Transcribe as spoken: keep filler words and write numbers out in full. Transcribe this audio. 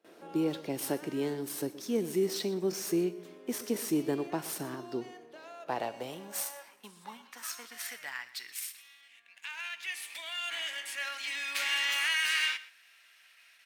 Perca essa criança que existe em você, esquecida no passado. Parabéns e muitas felicidades.